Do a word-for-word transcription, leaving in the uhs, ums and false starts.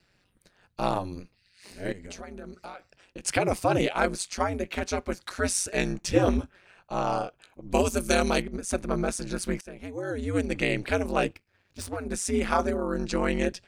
Um, there you go. Trying to, uh, it's kind of funny. I was trying to catch up with Chris and Tim. Uh, both of them, I sent them a message this week saying, hey, where are you in the game? Kind of like, just wanted to see how they were enjoying it.